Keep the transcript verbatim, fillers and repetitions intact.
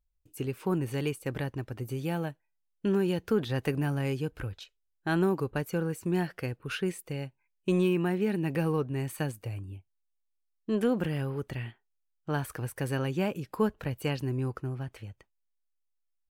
телефон и залезть обратно под одеяло, но я тут же отогнала ее прочь, а ногу потерлось мягкое, пушистое и неимоверно голодное создание. «Доброе утро», — ласково сказала я, и кот протяжно мяукнул в ответ.